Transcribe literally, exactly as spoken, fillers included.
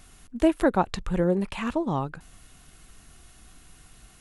They forgot to put her in the catalog.